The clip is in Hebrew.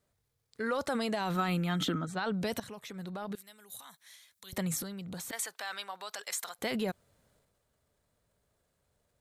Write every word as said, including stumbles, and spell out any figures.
לא תמיד אהבה עניין של מזל, בטח לא כשמדובר בבני מלוכה. ברית הנישואים מתבססת פעמים רבות על אסטרטגיה.